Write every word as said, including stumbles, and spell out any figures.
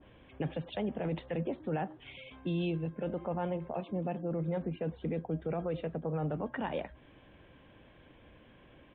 na przestrzeni prawie czterdziestu lat i wyprodukowanych w ośmiu bardzo różniących się od siebie kulturowo i światopoglądowo krajach.